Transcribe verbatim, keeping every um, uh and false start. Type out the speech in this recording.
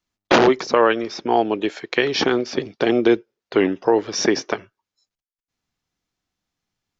Tweaks are any small modifications intended to improve a system.